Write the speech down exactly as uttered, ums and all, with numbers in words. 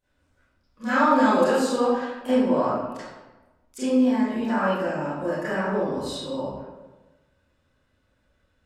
然后呢，我就说，哎，我今天遇到一个我的个案问我说，